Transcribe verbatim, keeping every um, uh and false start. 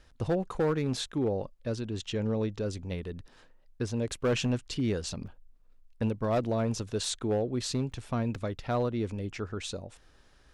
The whole courting school, as it is generally designated, is an expression of teaism. In the broad lines of this school, we seem to find the vitality of nature herself.